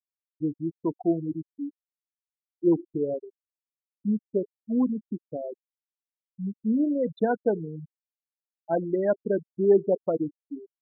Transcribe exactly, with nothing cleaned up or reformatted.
Jesus tocou nele e disse: eu quero. Isso é purificado. E imediatamente a lepra desapareceu.